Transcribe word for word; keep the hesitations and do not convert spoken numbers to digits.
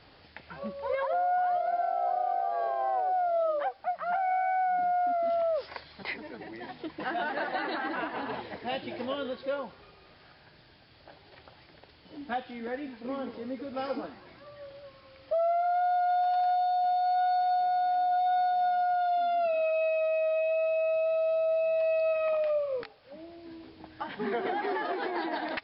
Patchy, come on, let's go. Patchy, you ready? Come on, give me a good loud one.